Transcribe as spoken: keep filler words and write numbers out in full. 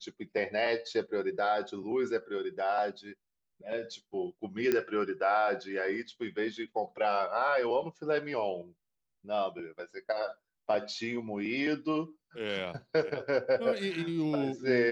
Tipo, internet é prioridade, luz é prioridade, né? Tipo, comida é prioridade. E aí, tipo, em vez de comprar, ah, eu amo filé mignon. Não, vai ser patinho moído. É. é. Não, e, e o,